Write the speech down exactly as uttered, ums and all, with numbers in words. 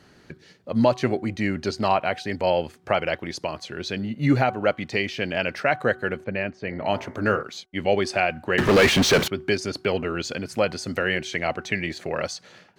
Much of what we do does not actually involve private equity sponsors. And you have a reputation and a track record of financing entrepreneurs. You've always had great relationships with business builders, and it's led to some very interesting opportunities for us.